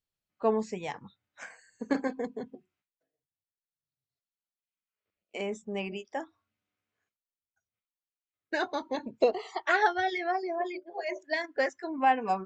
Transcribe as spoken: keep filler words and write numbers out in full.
¿Cómo se llama? ¿Es negrito? No. Ah, vale, vale, vale. No, es blanco, es con barba.